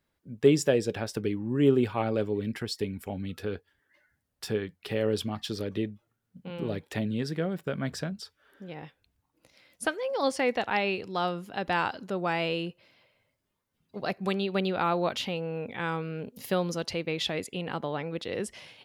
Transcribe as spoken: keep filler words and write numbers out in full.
these days it has to be really high level interesting for me to to care as much as I did mm. like ten years ago, if that makes sense. Yeah. Something also that I love about the way, like when you when you are watching um, films or T V shows in other languages,